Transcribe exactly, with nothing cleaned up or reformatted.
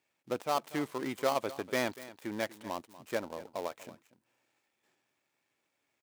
The top two for each office advanced to next month's general election.